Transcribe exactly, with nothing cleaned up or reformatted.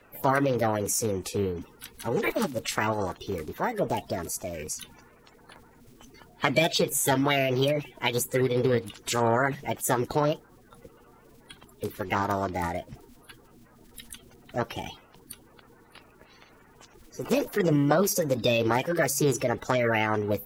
farming going soon, too. I wonder if I have the trowel up here before I go back downstairs. I bet you it's somewhere in here. I just threw it into a drawer at some point and forgot all about it. Okay. So I think for the most of the day, Michael Garcia is going to play around with